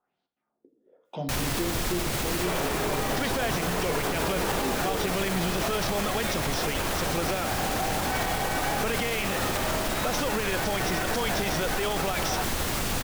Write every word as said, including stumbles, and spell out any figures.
To his fair, Dory Kaplan. Martin Williams was the first one that went off his feet, simple as that. But again, that's not really the point. Is the point is that the All Blacks